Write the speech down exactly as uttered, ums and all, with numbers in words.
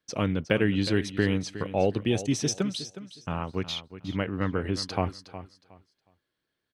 on the better user experience for all the B S D systems, uh, which you might remember his talk